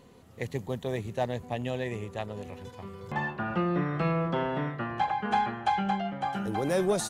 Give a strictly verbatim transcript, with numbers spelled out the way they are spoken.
este encuentro de gitanos españoles y de gitanos de Rojestán. And when I was